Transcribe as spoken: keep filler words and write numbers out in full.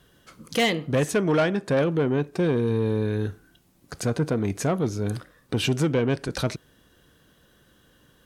כן. בעצם אולי נתאר באמת אה, קצת את המיצב הזה. פשוט זה באמת התחלת